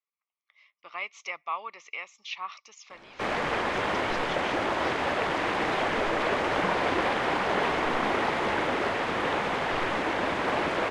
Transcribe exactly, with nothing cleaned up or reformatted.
Bereits der Bau des ersten Schachtes verlief in